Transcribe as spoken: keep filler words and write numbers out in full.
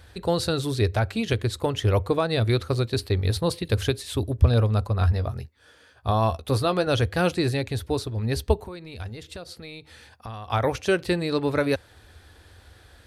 Konsenzus je taký, že keď skončí rokovanie a vy odchádzate z tej miestnosti, tak všetci sú úplne rovnako nahnevaní. A to znamená, že každý je nejakým spôsobom nespokojný a nešťastný a, a rozčertený, lebo vravia